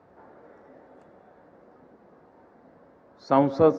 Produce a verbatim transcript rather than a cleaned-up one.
संसद